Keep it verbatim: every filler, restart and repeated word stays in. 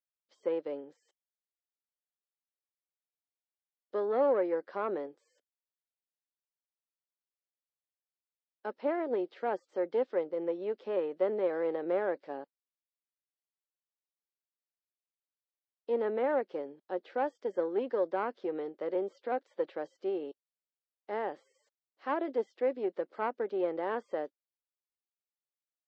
savings. Below are your comments. Apparently trusts are different in the U K than they are in America. In American, a trust is a legal document that instructs the trustees how to distribute the property and assets